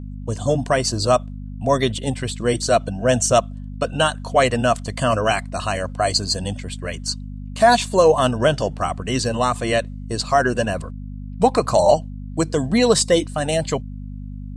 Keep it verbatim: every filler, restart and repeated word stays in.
With home prices up, mortgage interest rates up, and rents up, but not quite enough to counteract the higher prices and interest rates. Cash flow on rental properties in Lafayette is harder than ever. Book a call with the Real Estate Financial